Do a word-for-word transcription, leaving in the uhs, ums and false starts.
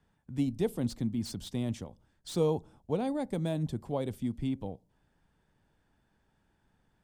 the difference can be substantial. So what I recommend to quite a few people